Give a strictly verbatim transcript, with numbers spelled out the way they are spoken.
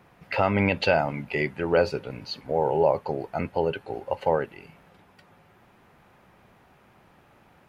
Becoming a town gave the residents more local and political authority.